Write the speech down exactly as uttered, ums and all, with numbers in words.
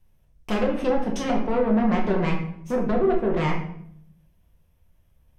கடைசியா சுற்றுலா போவோமா மாட்டோமே ஒரு பதில சொல்ற.